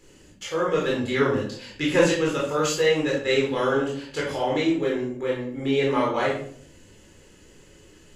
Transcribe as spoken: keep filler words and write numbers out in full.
term of endearment because it was the first thing that they learned to call me when, when me and my wife